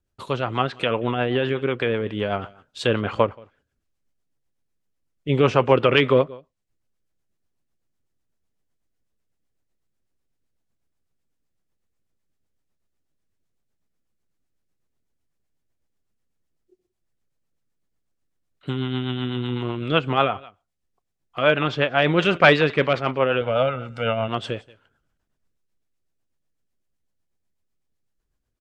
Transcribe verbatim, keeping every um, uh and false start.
cosas más que alguna de ellas yo creo que debería ser mejor. Incluso a Puerto Rico. mm, no es mala. A ver, no sé. Hay muchos países que pasan por el Ecuador, pero no sé.